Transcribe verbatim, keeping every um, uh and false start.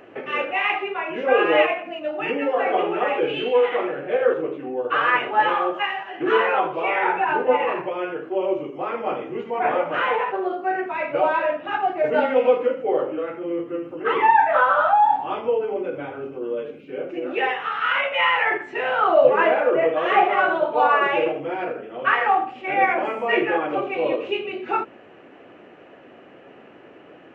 I vacuum. I you try. I had to clean the windows. I do what I need. You work on your hair is what you work on. I well, you I don't care buying, about you that. You work on buying your clothes with my money. Whose money? Right. My money. I have to look good if I go no. out in public or something. Who are you going to look good for if you don't have to look good for me? I don't know. I'm the only one that matters in the relationship. You know? Yeah, I matter too. You I, matter, but I have a wife. They don't matter, you know? I don't care. I'm sick of cooking. You keep me cooking.